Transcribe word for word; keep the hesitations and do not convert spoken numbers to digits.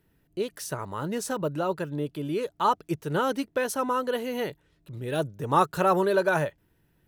एक सामान्य सा बदलाव करने के लिए आप इतना अधिक पैसा माँग रहे हैं कि मेरा दिमाग खराब होने लगा है।